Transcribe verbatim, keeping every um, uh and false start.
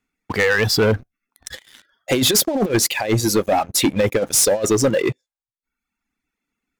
Bulgaria, so... He's just one of those cases of um, technique over size, isn't he?